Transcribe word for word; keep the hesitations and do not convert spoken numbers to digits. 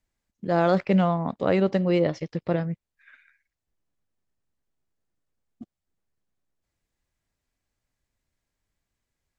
La verdad es que no, todavía no tengo idea si esto es para mí.